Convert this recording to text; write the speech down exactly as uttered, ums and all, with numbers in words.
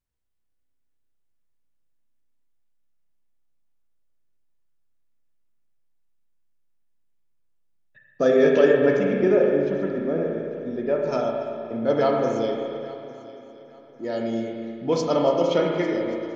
طيب إيه، طيب ما تيجي كده نشوف الاجوان اللي جابها امبابي عامله ازاي. يعني بص انا ما اقدرش انكر يعني